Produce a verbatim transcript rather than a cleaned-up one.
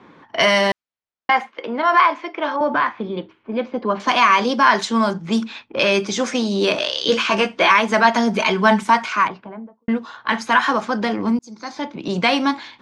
آآ بس، إنما بقى الفكرة هو بقى في اللبس، اللبس توفّقي عليه بقى الشنط دي، آآ تشوفي إيه الحاجات عايزة بقى تاخدي ألوان فاتحة، الكلام ده كلّه. أنا بصراحة بافضّل وأنتِ مسافرة تبقي دايمًا